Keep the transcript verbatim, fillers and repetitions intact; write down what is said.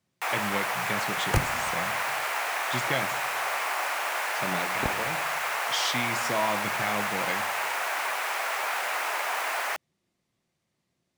And what? Guess what she has to say? Just guess. Something about a cowboy? She saw the cowboy.